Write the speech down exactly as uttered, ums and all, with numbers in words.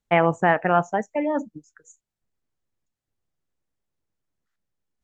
Ela só, pra ela só escolher as músicas.